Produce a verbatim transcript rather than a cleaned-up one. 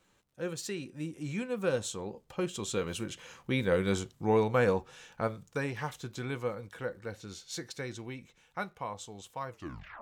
oversee the Universal Postal Service, which we know as Royal Mail, and they have to deliver and collect letters six days a week and parcels five days.